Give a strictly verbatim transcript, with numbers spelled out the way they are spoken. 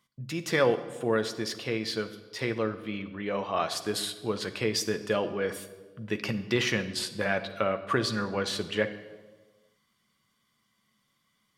Detail for us this case of Taylor v. Riojas. This was a case that dealt with the conditions that a prisoner was subject